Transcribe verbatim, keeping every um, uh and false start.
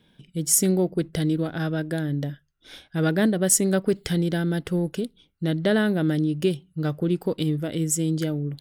ekisinga okwettanirwa Abaganda. Abaganda basinga kwettanira amatooke naddala nga manyige nga kuliko enva ez'enjawulo.